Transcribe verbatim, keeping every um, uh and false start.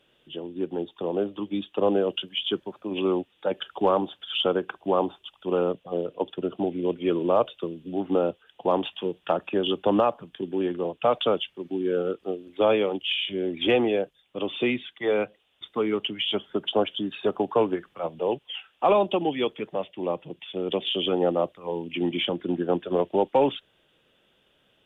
wziął z jednej strony, z drugiej strony oczywiście powtórzył tak kłamstw, szereg kłamstw, które, o których mówił od wielu lat. To główne kłamstwo takie, że to NATO próbuje go otaczać, próbuje zająć ziemie rosyjskie, stoi oczywiście w sprzeczności z jakąkolwiek prawdą, ale on to mówi od piętnastu lat, od rozszerzenia NATO w dziewięćdziesiątym dziewiątym roku o Polskę.